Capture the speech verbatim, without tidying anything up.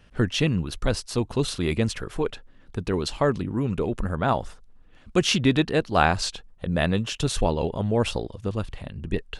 Her chin was pressed so closely against her foot that there was hardly room to open her mouth, but she did it at last, and managed to swallow a morsel of the left-hand bit.